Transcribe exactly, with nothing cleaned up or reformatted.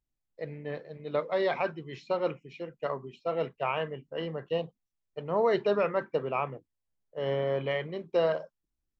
ان ان لو اي حد بيشتغل في شركه او بيشتغل كعامل في اي مكان، ان هو يتابع مكتب العمل. آه، لان انت